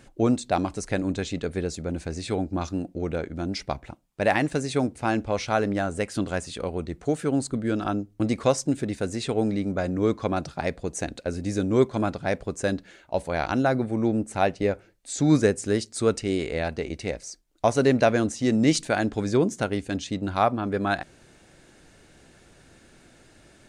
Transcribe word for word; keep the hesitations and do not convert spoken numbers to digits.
Und da macht es keinen Unterschied, ob wir das über eine Versicherung machen oder über einen Sparplan. Bei der einen Versicherung fallen pauschal im Jahr sechsunddreißig Euro Depotführungsgebühren an und die Kosten für die Versicherung liegen bei null Komma drei Prozent. Also diese null Komma drei Prozent auf euer Anlagevolumen zahlt ihr zusätzlich zur T E R der E T Fs. Außerdem, da wir uns hier nicht für einen Provisionstarif entschieden haben, haben wir mal